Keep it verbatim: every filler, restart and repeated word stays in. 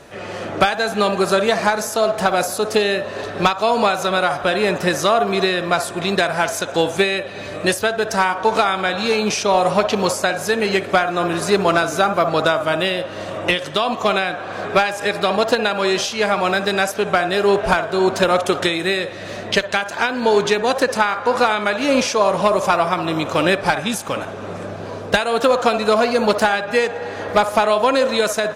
بعد از نامگذاری هر سال توسط مقام معظم رهبری انتظار میره مسئولین در هر سه قوه نسبت به تحقق عملی این شعارها که مستلزم یک برنامه‌ریزی منظم و مدونه اقدام کنند و از اقدامات نمایشی همانند نصب بنر و پرده و تراکت و غیره که قطعاً موجبات تحقق عملی این شعارها رو فراهم نمی‌کنه پرهیز کنند. در رابطه با کاندیداهای متعدد و فراوان ریاست